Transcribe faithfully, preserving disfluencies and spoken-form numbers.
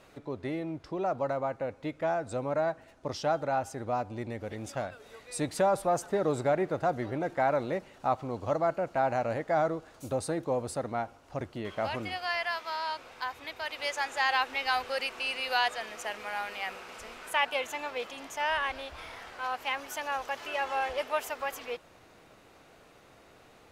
को दिन ठूला बडाबाट टीका जमरा प्रसाद र आशीर्वाद लिने गरिन्छ। शिक्षा स्वास्थ्य रोजगारी तथा विभिन्न कारणले आफ्नो घरबाट टाढा रहेकाहरू दशैंको अवसरमा फर्किएका हुन्। आफ्नै परिवेश अनुसार आफ्नै गाउँको रीतिरिवाज अनुसार मनाउने हामी चाहिँ साथीहरूसँग भेटिन्छ अनि फ्यामिलीसँग कति अब एक वर्षपछि भेट